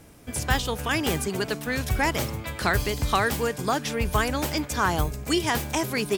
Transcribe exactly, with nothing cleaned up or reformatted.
Special financing with approved credit. Carpet, hardwood, luxury vinyl, and tile. We have everything